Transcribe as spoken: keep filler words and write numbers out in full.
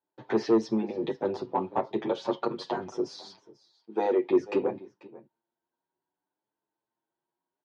The precise meaning depends upon particular circumstances where it is given.